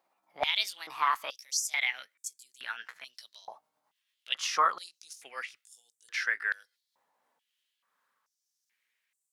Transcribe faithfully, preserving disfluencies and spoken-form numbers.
That is when Halfacre set out to do the unthinkable. But shortly before he pulled the trigger,